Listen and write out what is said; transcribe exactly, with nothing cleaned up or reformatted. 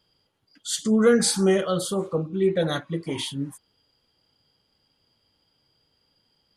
Students may also complete an application